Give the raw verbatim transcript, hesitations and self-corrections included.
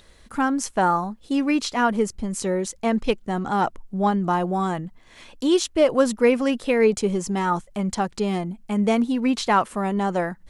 Crumbs fell, he reached out his pincers and picked them up, one by one. Each bit was gravely carried to his mouth and tucked in, and then he reached out for another.